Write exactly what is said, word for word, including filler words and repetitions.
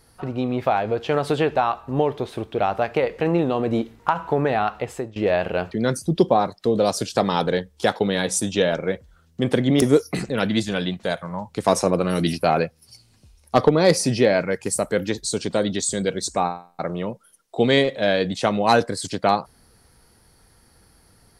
di Gimme five c'è una società molto strutturata che prende il nome di A come A S G R. Innanzitutto parto dalla società madre, che ha come A S G R, mentre Gimme five è una divisione all'interno, no? Che fa il salvadanaio digitale. Ha come A S G R, che sta per ge- società di gestione del risparmio, come eh, diciamo altre società